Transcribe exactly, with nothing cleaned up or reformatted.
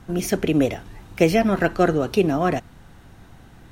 Missa primera, que ja no recordo a quina hora